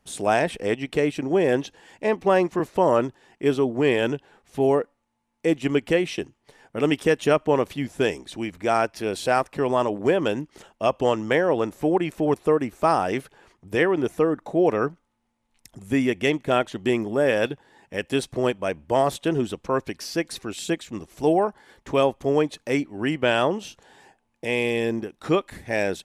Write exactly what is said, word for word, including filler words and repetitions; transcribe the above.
slash education wins, and playing for fun is a win for edumacation. All right, let me catch up on a few things. We've got uh, South Carolina women up on Maryland forty-four thirty-five. They're in the third quarter. The uh, Gamecocks are being led at this point by Boston, who's a perfect six for six from the floor, twelve points, eight rebounds. And Cook has